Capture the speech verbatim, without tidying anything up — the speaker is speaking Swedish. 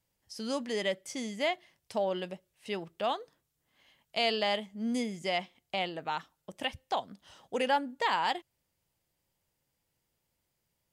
Så då blir det tio, tolv, fjorton eller nio, elva och tretton. Och redan där